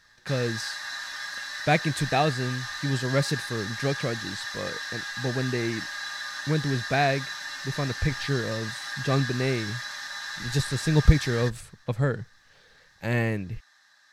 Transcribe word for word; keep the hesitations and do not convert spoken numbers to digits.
because back in two thousand he was arrested for drug charges, but and, but when they went through his bag, they found a picture of JonBenét, just a single picture of of her, and